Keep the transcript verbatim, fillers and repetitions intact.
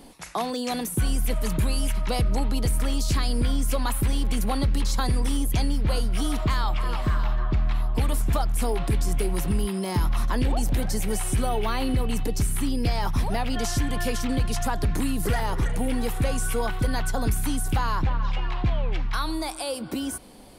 Only on them seas if it's breeze. Red ruby the sleeves, Chinese on my sleeve. These wanna be Chun-Lees anyway, yee-how. Who the fuck told bitches they was me now? I knew these bitches was slow, I ain't know these bitches see now. Married a shooter case you niggas tried to breathe loud. Boom your face off, then I tell them ceasefire. I'm the A B C